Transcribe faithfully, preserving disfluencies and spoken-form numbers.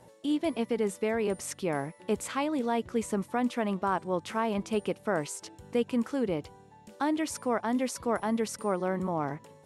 Even if it is very obscure, it's highly likely some front-running bot will try and take it first, they concluded. Underscore underscore underscore learn more.